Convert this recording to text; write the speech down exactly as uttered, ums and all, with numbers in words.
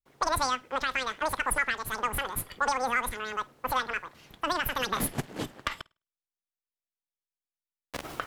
Maybe in this video, I'm going to try to find a, at least a couple small projects that I can build with some of this. Won't be able to use it all this time around, but let's see what I can come up with. So I'm thinking about something like this.